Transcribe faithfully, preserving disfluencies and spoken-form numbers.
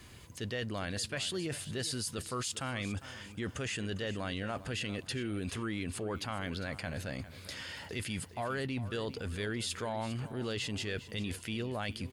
the deadline, especially if this is the first time you're pushing the deadline. You're not pushing it two and three and four times and that kind of thing. If you've already built a very strong relationship and you feel like you